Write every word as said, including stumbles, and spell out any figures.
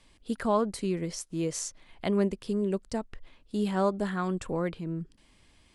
He called to Eurystheus, and when the king looked up, he held the hound toward him.